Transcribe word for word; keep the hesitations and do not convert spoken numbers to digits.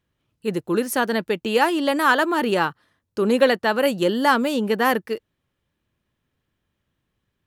இது குளிர்சாதன பெட்டியா இல்லன்னா அலமாரியா? துணிகள தவிர எல்லாமே இங்க தான் இருக்கு.